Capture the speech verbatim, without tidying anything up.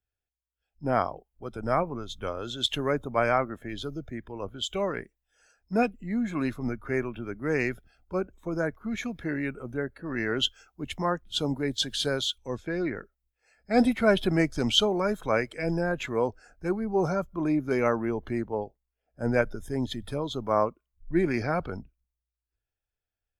Now, what the novelist does is to write the biographies of the people of his story, not usually from the cradle to the grave, but for that crucial period of their careers which marked some great success or failure, and he tries to make them so lifelike and natural that we will half believe they are real people, and that the things he tells about really happened.